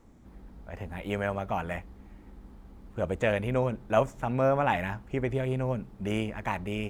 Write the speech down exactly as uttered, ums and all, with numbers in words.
ไปถึงหาอีเมลมาก่อนเลยเผื่อไปเจอกันที่นู่นแล้วซัมเมอร์เมื่อไหร่นะพี่ไปเที่ยวที่นู่นดีอากาศดี